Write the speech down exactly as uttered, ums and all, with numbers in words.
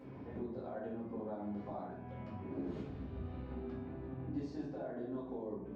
to the Arduino programming part. This is the Arduino code.